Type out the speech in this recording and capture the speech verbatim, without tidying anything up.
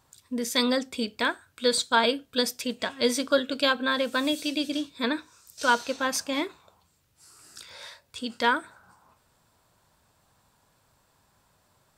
This angle theta plus five plus theta is equal to क्या बना रहे, one eighty degree है ना। तो आपके पास क्या है, थीटा